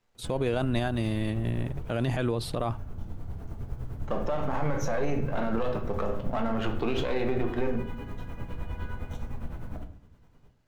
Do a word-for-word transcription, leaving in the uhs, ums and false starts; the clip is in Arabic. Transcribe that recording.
بس هو بيغني يعني، اغانيه حلوه الصراحه. طب تعرف محمد سعيد، انا دلوقتي افتكرته، انا ما شفتلوش اي فيديو كليب.